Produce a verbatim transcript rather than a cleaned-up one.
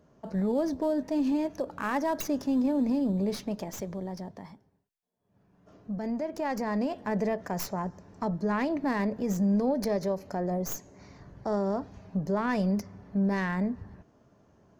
आप रोज बोलते हैं तो आज आप सीखेंगे उन्हें इंग्लिश में कैसे बोला जाता है। बंदर क्या जाने अदरक का स्वाद। A blind man is no जज of colours. A blind man